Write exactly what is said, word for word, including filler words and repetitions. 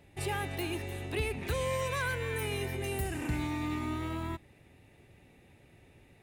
придуманных миров.